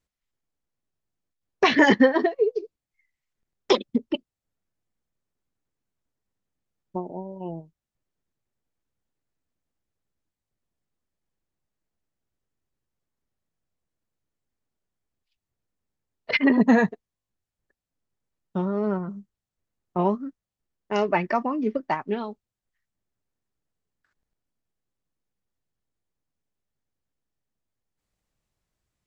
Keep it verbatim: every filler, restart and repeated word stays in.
Ồ. Ờ. Ủa, ờ, bạn có món gì phức tạp nữa không?